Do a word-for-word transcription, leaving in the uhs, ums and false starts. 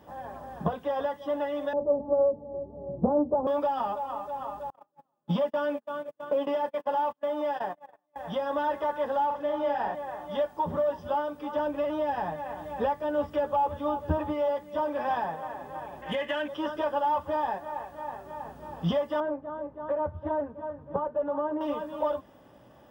बल्कि इलेक्शन नहीं, मैं तो जंग कहूँगा। ये जंग इंडिया के खिलाफ नहीं है, ये अमेरिका के खिलाफ नहीं है, ये कुफ्र और इस्लाम की जंग नहीं है, लेकिन उसके बावजूद फिर भी एक जंग है। ये जंग किसके खिलाफ है? ये जंग करप्शन, बदनमानी और